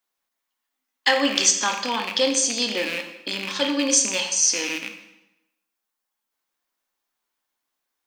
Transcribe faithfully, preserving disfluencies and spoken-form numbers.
A wi yesṭerṭuren kan s yilem, yemxel win i sen-iḥessen.